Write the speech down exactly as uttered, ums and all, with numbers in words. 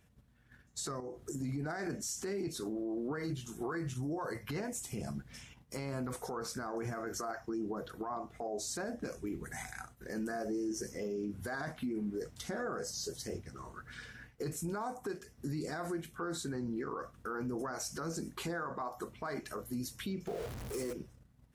So the United States waged, waged war against him. And, of course, now we have exactly what Ron Paul said that we would have, and that is a vacuum that terrorists have taken over. It's not that the average person in Europe or in the West doesn't care about the plight of these people in